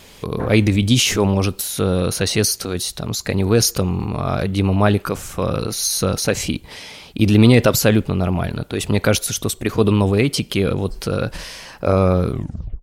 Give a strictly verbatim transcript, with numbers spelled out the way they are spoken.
Аида Ведищева может соседствовать там, с Канье Уэстом, а Дима Маликов с Софи. И для меня это абсолютно нормально. То есть мне кажется, что с приходом новой этики вот